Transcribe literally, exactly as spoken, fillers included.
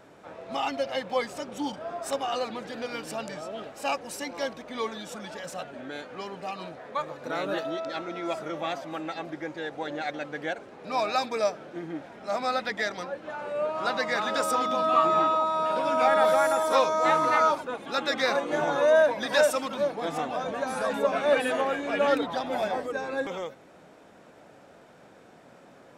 ma ànd ak ay boy chaque jour sama alal man jëndal leen sandis saako cinquante kilos la ñu sulli ci stade bi mais loolu daanu ñi am na ñuy wax revanche mën na am diggante Boy Niang ak Lac de Guiers non lamb la la xam nga Lac de Guiers man Lac de Guiers li des sama dund Lac de Guiers li des sama dund